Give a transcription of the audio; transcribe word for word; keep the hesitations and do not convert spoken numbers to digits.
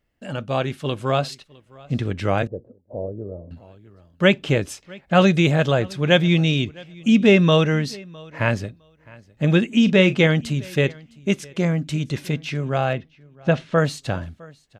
and a body full of rust into a drive that's all your own. Brake kits, L E D headlights, whatever you need, eBay Motors has it. And with eBay Guaranteed Fit, it's guaranteed to fit your ride the first time.